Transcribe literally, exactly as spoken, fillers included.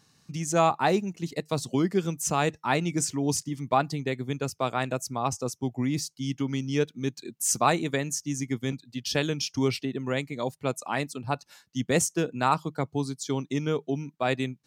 in dieser eigentlich etwas ruhigeren Zeit einiges los. Stephen Bunting, der gewinnt das Bahrain Darts Masters. Bo Greaves, die dominiert mit zwei Events, die sie gewinnt. Die Challenge Tour steht im Ranking auf Platz eins und hat die beste Nachrückerposition inne, um bei den